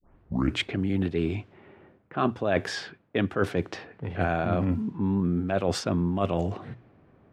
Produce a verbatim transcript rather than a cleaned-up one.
rich community, complex, imperfect, uh, mm-hmm. meddlesome muddle.